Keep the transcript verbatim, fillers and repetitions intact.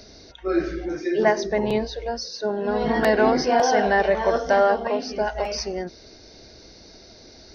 Las penínsulas son más numerosas en la recortada costa occidental.